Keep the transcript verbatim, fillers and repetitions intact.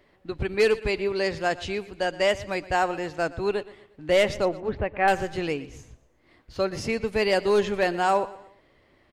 do primeiro período legislativo da décima oitava legislatura desta augusta Casa de Leis. Solicito o vereador Juvenal